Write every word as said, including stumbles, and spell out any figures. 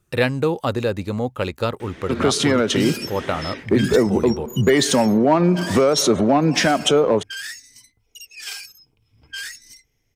രണ്ടോ അതിലധികമോ കളിക്കാർ ഉൾപ്പെടുന്ന സ്പോർട്ടാണ് ബീച്ച് വോളിബോൾ.